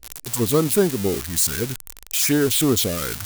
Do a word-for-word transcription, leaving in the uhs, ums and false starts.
It was unthinkable, he said. Sheer suicide.